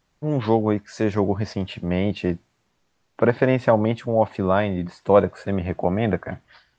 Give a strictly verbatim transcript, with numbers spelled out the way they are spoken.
Um jogo aí que você jogou recentemente, preferencialmente um offline de história que você me recomenda, cara?